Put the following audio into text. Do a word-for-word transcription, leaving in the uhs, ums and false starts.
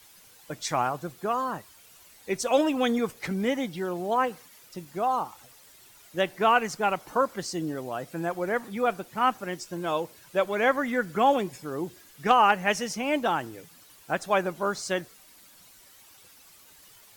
a child of God. It's only when you have committed your life to God that God has got a purpose in your life, and that whatever you have the confidence to know that whatever you're going through, God has his hand on you. That's why the verse said,